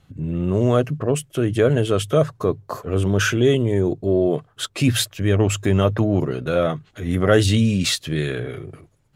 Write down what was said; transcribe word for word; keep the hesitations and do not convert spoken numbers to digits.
Ну, это просто идеальная заставка к размышлению о скифстве русской натуры, да, о евразийстве,